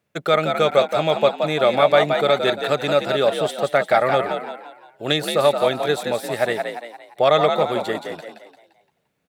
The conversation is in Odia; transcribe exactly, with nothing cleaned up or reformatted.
ଆମ୍ବେଦକରଙ୍କ ପ୍ରଥମ ପତ୍ନୀ ରମାବାଈଙ୍କର ଦୀର୍ଘ ଦିନ ଧରି ଅସୁସ୍ଥତା କାରଣରୁ ଉଣେଇଶ ଶହ ପଇଁତିରିଶ ମସିହାରେ ପରଲୋକ ହୋଇଯାଇଥିଲା।